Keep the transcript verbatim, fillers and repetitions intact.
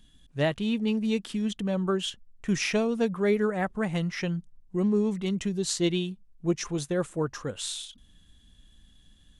That evening the accused members, to show the greater apprehension, removed into the city, which was their fortress.